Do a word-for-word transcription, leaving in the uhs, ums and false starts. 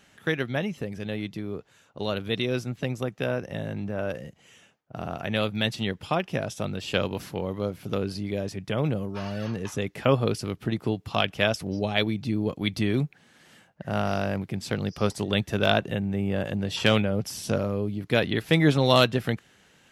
creator of many things. I know you do a lot of videos and things like that, and uh, uh, I know I've mentioned your podcast on the show before, but for those of you guys who don't know, Ryan is a co-host of a pretty cool podcast, Why We Do What We Do, uh, and we can certainly post a link to that in the uh, in the show notes. So you've got your fingers in a lot of different